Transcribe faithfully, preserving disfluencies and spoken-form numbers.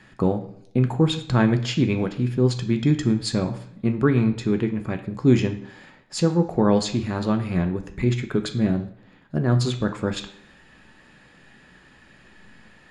goal, in course of time achieving what he feels to be due to himself in bringing to a dignified conclusion several quarrels he has on hand with the pastry cook's man, announces breakfast.